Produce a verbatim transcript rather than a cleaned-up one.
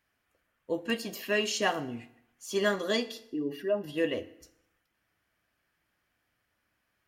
aux petites feuilles charnues, cylindriques et aux fleurs violettes.